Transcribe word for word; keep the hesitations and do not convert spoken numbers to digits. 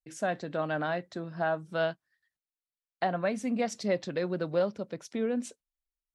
excited, Don and I, to have uh, an amazing guest here today with a wealth of experience